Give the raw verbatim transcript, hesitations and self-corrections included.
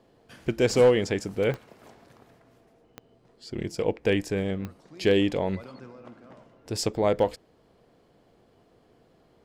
bit disorientated there. So we need to update um, Jade on the supply box.